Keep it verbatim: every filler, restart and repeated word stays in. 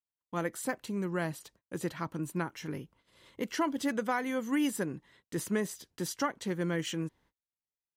while accepting the rest as it happens naturally. It trumpeted the value of reason, dismissed destructive emotions,